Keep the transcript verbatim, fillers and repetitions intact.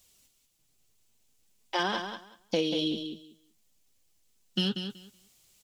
Đó, thì ừm.